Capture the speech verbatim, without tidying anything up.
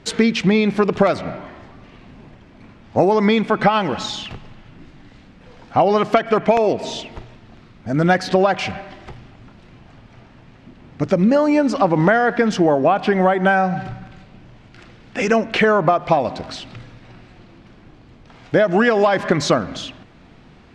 speech mean for the President? What will it mean for Congress? How will it affect their polls in the next election? But the millions of Americans who are watching right now, they don't care about politics. They have real life concerns.